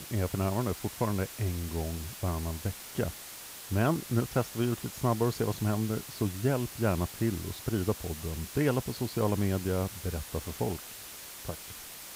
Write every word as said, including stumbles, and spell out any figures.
är för närvarande fortfarande en gång varannan vecka. Men nu testar vi ut lite snabbare och ser vad som händer, så hjälp gärna till att sprida podden. Dela på sociala medier, berätta för folk. Tack!